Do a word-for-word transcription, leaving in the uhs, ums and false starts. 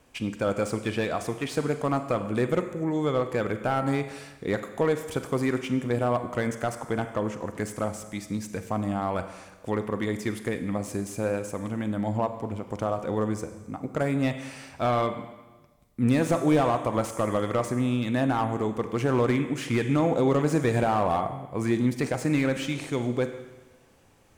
této soutěže a soutěž se bude konat v Liverpoolu ve Velké Británii. Jakkoliv předchozí ročník vyhrála ukrajinská skupina Kaluš Orchestra s písní Stefania, ale kvůli probíhající ruské invazi se samozřejmě nemohla pořádat Eurovize na Ukrajině. Mě zaujala tahle skladba, vybral jsem ji ne náhodou, protože Loreen už jednou Eurovizi vyhrála s jedním z těch asi nejlepších vůbec